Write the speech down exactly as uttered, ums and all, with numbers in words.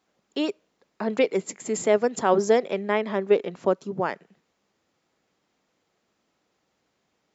eight hundred and sixty seven thousand and nine hundred and forty one